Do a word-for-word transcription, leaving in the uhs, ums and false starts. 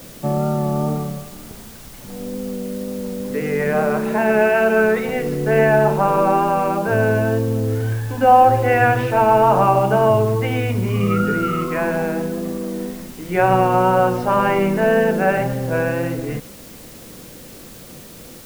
Der Herr ist erhaben, doch er schaut auf die Niedrigen, ja, seine Rechte